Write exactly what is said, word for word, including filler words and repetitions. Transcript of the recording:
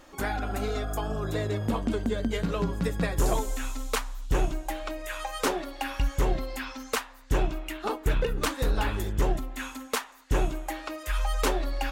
Grab them headphones, let it pump through your earlobes. This that dope.